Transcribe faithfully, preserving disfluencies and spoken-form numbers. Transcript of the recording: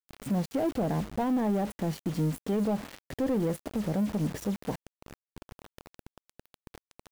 obecności autora, pana Jacka Świdzińskiego, który jest autorem komiksu w Płocku.